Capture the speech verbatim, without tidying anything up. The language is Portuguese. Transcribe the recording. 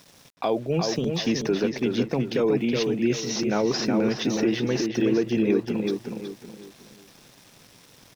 Alguns cientistas acreditam que a origem desse sinal oscilante seja uma estrela de nêutrons.